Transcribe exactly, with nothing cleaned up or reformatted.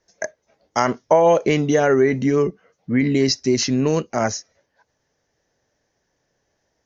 An All India Radio relay station known as